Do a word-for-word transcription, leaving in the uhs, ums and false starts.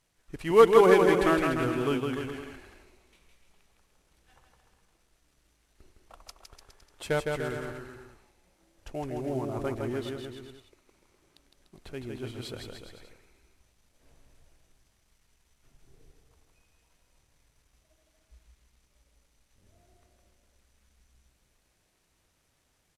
If you would, go ahead and be turning to Luke chapter twenty-one, I think it is. I'll tell you in just a second.